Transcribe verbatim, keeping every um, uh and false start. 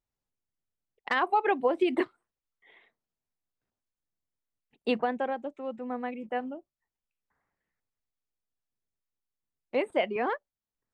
Ah, fue a propósito. ¿Y cuánto rato estuvo tu mamá gritando? ¿En serio?